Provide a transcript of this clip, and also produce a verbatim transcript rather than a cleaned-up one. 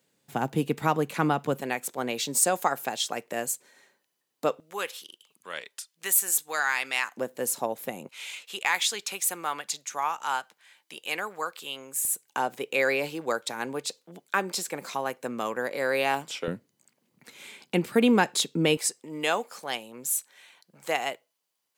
up, he could probably come up with an explanation so far-fetched like this, but would he? Right. This is where I'm at with this whole thing. He actually takes a moment to draw up the inner workings of the area he worked on, which I'm just going to call like the motor area. Sure. And pretty much makes no claims that